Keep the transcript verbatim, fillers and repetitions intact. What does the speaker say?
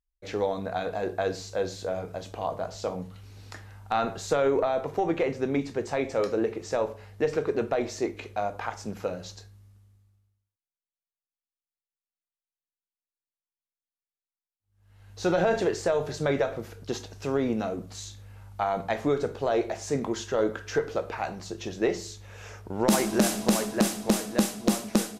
on as as uh, as part of that song. Um, so uh, before we get into the meat and potato of the lick itself, let's look at the basic uh, pattern first. So the Hurter itself is made up of just three notes. Um, if we were to play a single stroke triplet pattern such as this, right, left, right, left, right, left, one, trip,